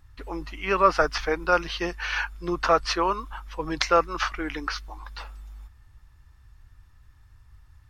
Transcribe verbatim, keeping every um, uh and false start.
um die ihrerseits veränderliche Nutation vom mittleren Frühlingspunkt.